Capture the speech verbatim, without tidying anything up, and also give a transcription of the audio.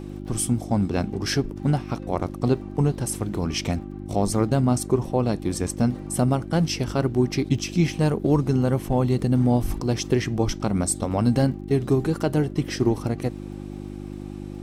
Tursunxon bilan urushib, uni haqorat qilib, uni tasvirga olishgan. Hozirda mazkur holat yuzasidan Samarqand shahar bo'yicha ichki ishlar organlari faoliyatini muvofiqlashtirish boshqarmasi tomonidan tergovga qadar tekshiruv harakat